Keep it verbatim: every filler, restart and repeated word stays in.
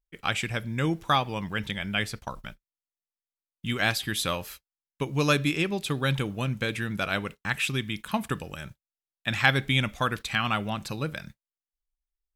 I should have no problem renting a nice apartment. You ask yourself, but will I be able to rent a one-bedroom that I would actually be comfortable in, and have it be in a part of town I want to live in?